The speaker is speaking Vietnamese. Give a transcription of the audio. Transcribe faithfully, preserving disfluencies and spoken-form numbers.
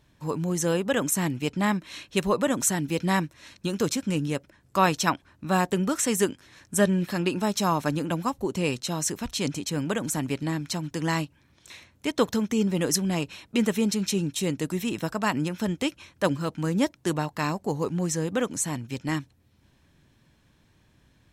Hội môi giới bất động sản Việt Nam, Hiệp hội Bất động sản Việt Nam, những tổ chức nghề nghiệp coi trọng và từng bước xây dựng, dần khẳng định vai trò và những đóng góp cụ thể cho sự phát triển thị trường bất động sản Việt Nam trong tương lai. Tiếp tục thông tin về nội dung này, biên tập viên chương trình chuyển tới quý vị và các bạn những phân tích tổng hợp mới nhất từ báo cáo của Hội môi giới bất động sản Việt Nam.